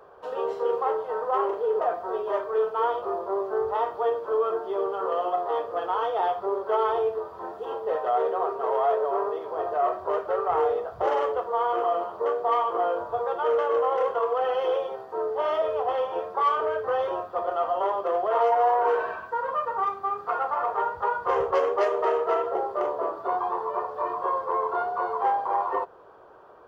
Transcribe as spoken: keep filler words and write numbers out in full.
She much is right, he left me every night, and went to a funeral, and when I asked who died, he said, I don't know, I only went out for the ride. All the farmers, the farmers, took another load away. Hey, hey, Farmer Gray, took another load away.